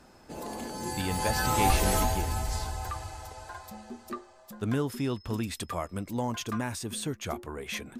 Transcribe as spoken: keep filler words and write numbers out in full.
The investigation begins. The Millfield Police Department launched a massive search operation